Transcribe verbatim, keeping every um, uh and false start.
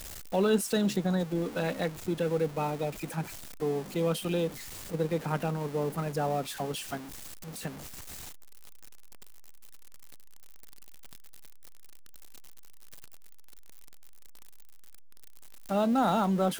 Always time সেখানে এক দুইটা করে বাঘ আর কি থাকে, তো কেউ আসলে ওদেরকে ঘাটানোর বা ওখানে যাওয়ার সাহস পায় না, বুঝছেন। না আমরা আসলে